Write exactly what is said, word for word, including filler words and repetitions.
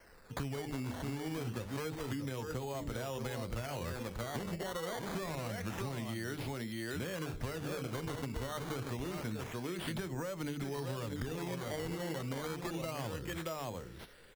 Waiting in the school as the first female co-op at Alabama Power. She got her Exxon for twenty years, twenty years. Then as president of Emerson Process Solutions, she took revenue to over a billion annual American dollars.